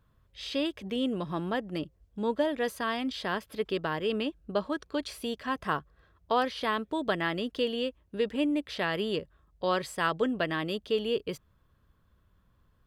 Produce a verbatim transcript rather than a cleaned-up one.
शेख दीन मोहम्मद ने मुगल रसायन शास्त्र के बारे में बहुत कुछ सीखा था और शैम्पू बनाने के लिए विभिन्न क्षारीय और साबुन बनाने के लिए इस